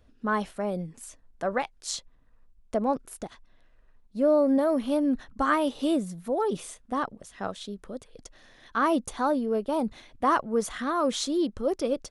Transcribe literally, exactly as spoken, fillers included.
My friends, the wretch, the monster, you'll know him by his voice. That was how she put it. I tell you again, that was how she put it.